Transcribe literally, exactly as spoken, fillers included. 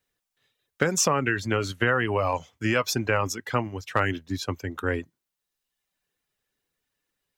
Ben Saunders knows very well the ups and downs that come with trying to do something great.